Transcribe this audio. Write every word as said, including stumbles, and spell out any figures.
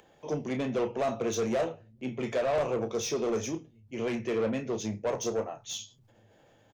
El compliment del pla empresarial implicarà la revocació de l'ajut i reintegrament dels imports abonats.